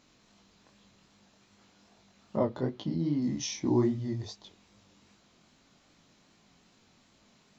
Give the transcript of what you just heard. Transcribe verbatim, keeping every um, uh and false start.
А какие еще есть?